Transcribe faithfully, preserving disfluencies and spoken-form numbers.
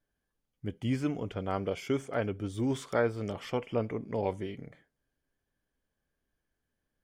Mit diesem unternahm das Schiff eine Besuchsreise nach Schottland und Norwegen.